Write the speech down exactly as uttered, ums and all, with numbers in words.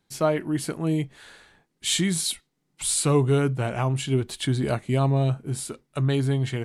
site recently. She's so good. That album she did with Tetsuya Akiyama is amazing. She had